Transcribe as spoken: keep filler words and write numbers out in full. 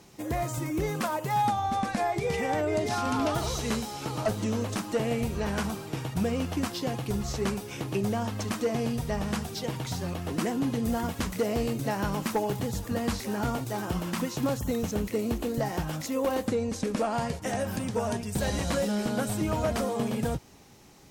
Careless and messy, I do today now. Make you check and see. Enough today now. Checks out and I'm enough today now. For this place now now. Christmas things I'm thinking loud. See where things are right. Everybody celebrate. Now see what going on.